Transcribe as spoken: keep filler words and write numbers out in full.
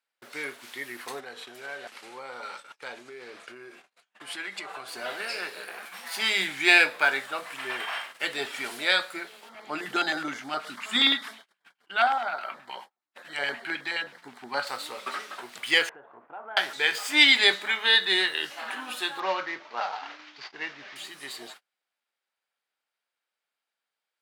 On peut écouter le Front National pour pouvoir calmer un peu tout celui qui est concerné. S'il vient, par exemple, une aide infirmière, qu'on lui donne un logement tout de suite, là, bon, il y a un peu d'aide pour pouvoir s'en sortir, pour bien faire son travail. Mais s'il est privé de tous ses droits au départ, ce serait difficile de s'inscrire.